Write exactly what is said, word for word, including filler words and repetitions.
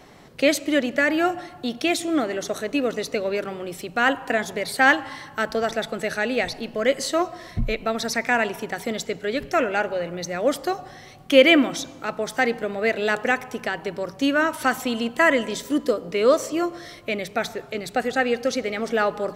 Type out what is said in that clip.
que es prioritario y que es uno de los objetivos de este Gobierno municipal, transversal a todas las concejalías. Y por eso eh, vamos a sacar a licitación este proyecto a lo largo del mes de agosto. Queremos apostar y promover la práctica deportiva, facilitar el disfrute de ocio en espacio, en espacios abiertos, y teníamos la oportunidad